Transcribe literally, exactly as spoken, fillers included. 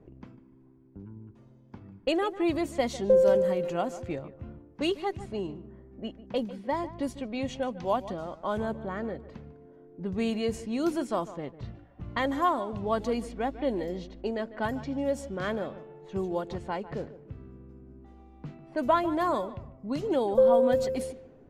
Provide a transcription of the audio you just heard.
In our previous sessions on hydrosphere, we had seen the exact distribution of water on our planet, the various uses of it, and how water is replenished in a continuous manner through water cycle. So by now, we know how much is